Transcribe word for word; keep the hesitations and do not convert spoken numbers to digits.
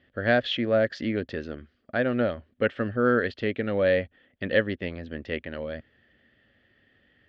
Perhaps she lacks egotism. I don't know, but from her is taken away, and everything has been taken away.